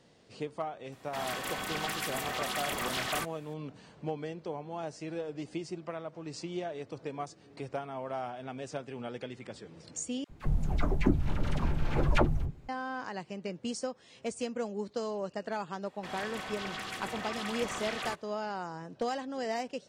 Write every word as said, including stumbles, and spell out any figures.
Jefa, esta, estos temas que se van a tratar, bueno, estamos en un momento, vamos a decir, difícil para la policía y estos temas que están ahora en la mesa del Tribunal de Calificaciones. Sí. A la gente en piso, es siempre un gusto estar trabajando con Carlos, quien acompaña muy de cerca toda, todas las novedades que